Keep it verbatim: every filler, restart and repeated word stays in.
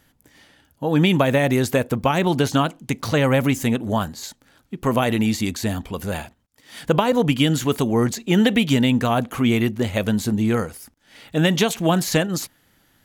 What we mean by that is that the Bible does not declare everything at once. Let me provide an easy example of that. The Bible begins with the words, "In the beginning, God created the heavens and the earth." And then just one sentence,